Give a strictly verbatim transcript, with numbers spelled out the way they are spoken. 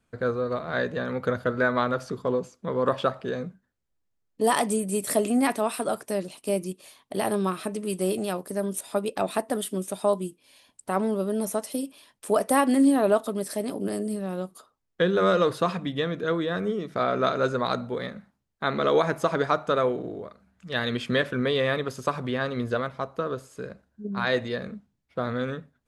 كذا لا عادي يعني، ممكن اخليها مع نفسي وخلاص ما بروحش احكي يعني. لا، دي دي تخليني اتوحد اكتر الحكايه دي. لا، انا مع حد بيضايقني او كده من صحابي او حتى مش من صحابي، التعامل ما بيننا سطحي، في وقتها بننهي العلاقه، بنتخانق وبننهي العلاقه. الا بقى لو صاحبي جامد قوي يعني، فلا لازم اعاتبه يعني. اما لو واحد صاحبي حتى لو يعني مش مية في المية يعني، بس صاحبي يعني من زمان حتى، بس مم. عادي يعني. فاهماني؟